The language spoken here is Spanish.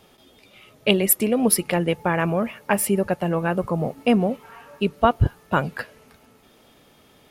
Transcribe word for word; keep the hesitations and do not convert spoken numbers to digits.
El estilo musical de Paramore ha sido catalogado como emo y pop punk.